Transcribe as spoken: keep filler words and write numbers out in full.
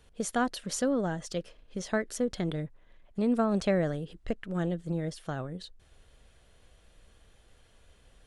His thoughts were so elastic, his heart so tender, and involuntarily he picked one of the nearest flowers.